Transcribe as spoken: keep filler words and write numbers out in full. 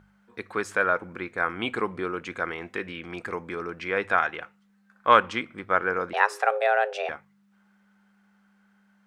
E questa è la rubrica Microbiologicamente di Microbiologia Italia. Oggi vi parlerò di astrobiologia.